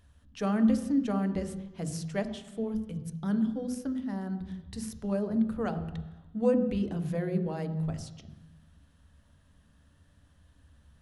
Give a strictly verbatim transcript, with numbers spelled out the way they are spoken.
Jaundice and jaundice has stretched forth its unwholesome hand to spoil and corrupt would be a very wide question.